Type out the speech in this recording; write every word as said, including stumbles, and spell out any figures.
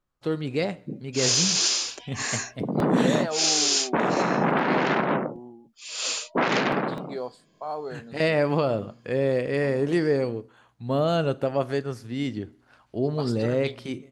doutor Miguel? Miguelzinho? É, o... o... King of Power. É, mano. É, é, ele mesmo. Mano, eu tava vendo os vídeos. O moleque